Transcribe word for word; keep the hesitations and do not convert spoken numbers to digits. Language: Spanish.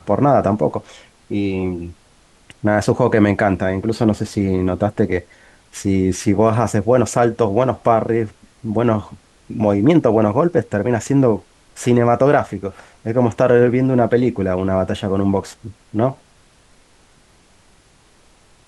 por nada tampoco. Y nada, es un juego que me encanta. Incluso no sé si notaste que si, si vos haces buenos saltos, buenos parries, buenos movimientos, buenos golpes, termina siendo cinematográfico. Es como estar viendo una película, una batalla con un box, ¿no?